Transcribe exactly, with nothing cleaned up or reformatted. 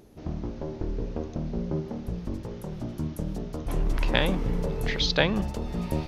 Okay, interesting.